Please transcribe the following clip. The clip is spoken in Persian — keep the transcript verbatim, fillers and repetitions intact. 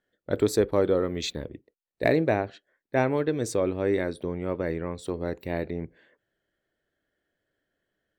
و توسعه پایدار رو میشنوید. در این بخش در مورد مثال‌هایی از دنیا و ایران صحبت کردیم